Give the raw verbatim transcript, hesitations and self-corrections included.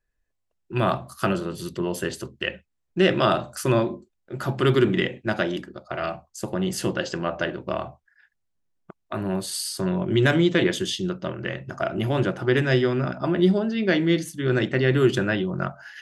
まあ、彼女とずっと同棲しとって。で、まあ、そのカップルぐるみで仲いいから、そこに招待してもらったりとか、あの、その、南イタリア出身だったので、なんか日本じゃ食べれないような、あんまり日本人がイメージするようなイタリア料理じゃないような